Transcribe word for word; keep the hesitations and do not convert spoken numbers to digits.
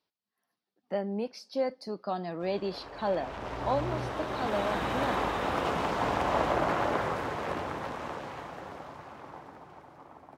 The mixture took on a reddish color, almost the color of blood.